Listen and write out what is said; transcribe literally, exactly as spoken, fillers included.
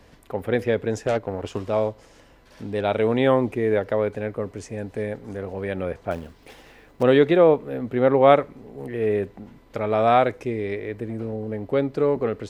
conferencia de prensa como resultado de la reunión que acabo de tener con el presidente del Gobierno de España. Bueno, yo quiero, en primer lugar, eh, trasladar que he tenido un encuentro con el presidente